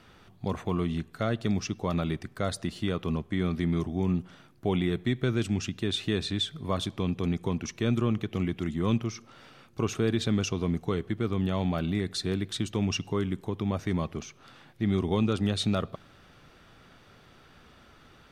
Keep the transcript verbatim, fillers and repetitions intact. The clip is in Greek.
Μορφολογικά και μουσικοαναλυτικά στοιχεία των οποίων δημιουργούν πολυεπίπεδες μουσικές σχέσεις βάσει των τονικών τους κέντρων και των λειτουργιών τους, προσφέρει σε μεσοδομικό επίπεδο μια ομαλή εξέλιξη στο μουσικό υλικό του μαθήματος, δημιουργώντας μια συναρπαστική